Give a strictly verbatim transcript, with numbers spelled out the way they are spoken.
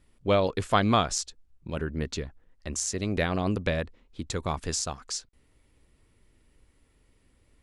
"Well, if I must," muttered Mitya, and sitting down on the bed, he took off his socks.